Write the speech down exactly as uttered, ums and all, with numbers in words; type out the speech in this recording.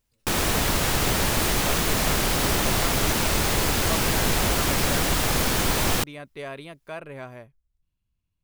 ਦੀਆਂ ਤਿਆਰੀਆਂ ਕਰ ਰਿਹਾ ਹੈ।